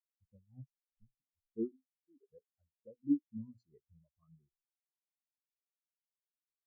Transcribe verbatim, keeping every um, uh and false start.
At the last thirty feet of it, a deadly nausea came upon me.